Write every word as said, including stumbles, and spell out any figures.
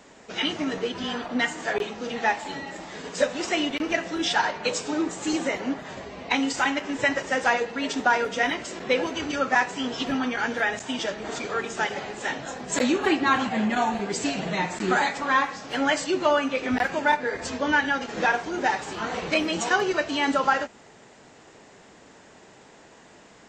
anything that they deem necessary, including vaccines. So if you say you didn't get a flu shot, it's flu season, and you sign the consent that says I agree to Biogenics, they will give you a vaccine even when you're under anesthesia because you already signed the consent. So you might not even know you received the vaccine, correct. Is that correct? Unless you go and get your medical records, you will not know that you got a flu vaccine. They may tell you at the end, oh, by the way,